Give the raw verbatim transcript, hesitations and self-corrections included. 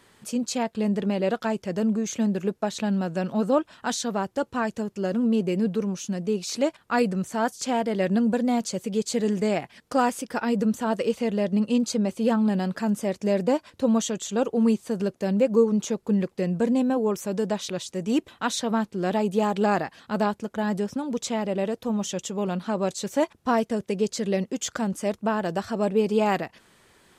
Çin çäklendirmeleri gaýtadan güýçlendirilip başlanmadan ozal Aşgabatda paýtagtlaryň medeni durmuşuna degişli aýdymsaz çäreleriniň bir näçesi geçirildi. Klassika aýdymsaz eserleriniň ençemesi ýanglanan konsertlerde tomoşaçylar umytsızlykdan we göwünçökünlükden bir näme bolsa-da daşlaşdy diýip Aşgabatlylar aýdýarlar. Adatlyk radiosynyň bu çärelere tomoşaçy bolan habarçysy paýtagtda geçirilen üç konsert barada habar berýär.